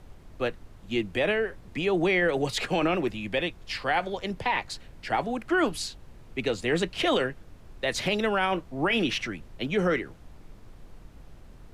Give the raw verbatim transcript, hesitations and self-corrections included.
But you'd better be aware of what's going on with you. You better travel in packs, travel with groups, because there's a killer that's hanging around Rainy Street, and you heard it